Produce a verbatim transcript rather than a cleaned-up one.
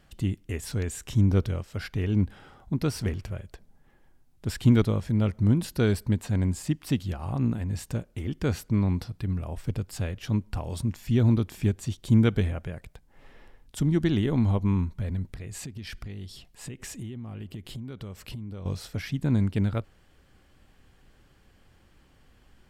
die S O S Kinderdörfer stellen und das weltweit. Das Kinderdorf in Altmünster ist mit seinen siebzig Jahren eines der ältesten und hat im Laufe der Zeit schon eintausendvierhundertvierzig Kinder beherbergt. Zum Jubiläum haben bei einem Pressegespräch sechs ehemalige Kinderdorfkinder aus verschiedenen Generationen